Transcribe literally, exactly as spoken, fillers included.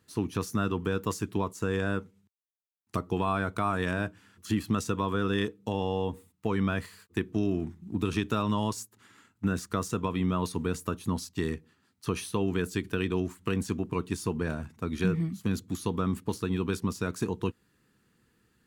v současné době ta situace je taková, jaká je. Dřív jsme se bavili o pojmech typu udržitelnost, dneska se bavíme o soběstačnosti, což jsou věci, které jdou v principu proti sobě. Takže mm-hmm. svým způsobem v poslední době jsme se jaksi otočili